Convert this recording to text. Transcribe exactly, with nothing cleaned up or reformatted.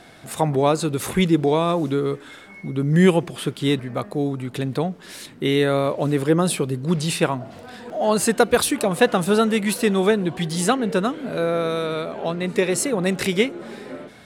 framboises, de fruits des bois ou de, ou de mûres pour ce qui est du Bacot ou du Clinton. Et euh, on est vraiment sur des goûts différents. On s'est aperçu qu'en fait, en faisant déguster nos vins depuis dix ans maintenant, euh, on intéressait, on intriguait.